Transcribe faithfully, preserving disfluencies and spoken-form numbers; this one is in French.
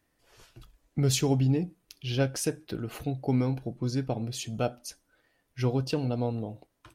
Monsieur Robinet ? J'accepte le front commun proposé par Monsieur Bapt. Je retire mon amendement.